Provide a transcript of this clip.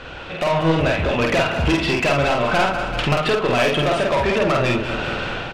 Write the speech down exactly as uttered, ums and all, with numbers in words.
to hơn này, cộng với cả vị trí camera nó khác. Mặt trước của máy chúng ta sẽ có kích thước màn hình